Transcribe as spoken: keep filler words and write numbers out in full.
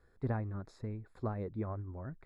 Did I not say, fly at yon mark?